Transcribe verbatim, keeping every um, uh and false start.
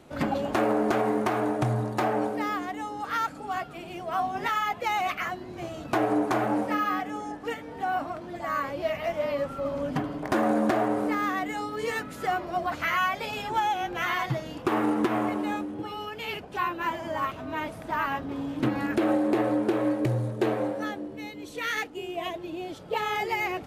غم شاقيا يشتالك